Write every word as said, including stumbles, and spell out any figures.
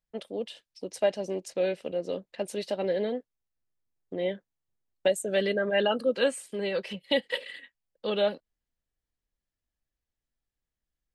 Abendrot, so zweitausendzwölf oder so. Kannst du dich daran erinnern? Ne? Weißt du, wer Lena Meyer-Landrut ist? Ne, okay. Oder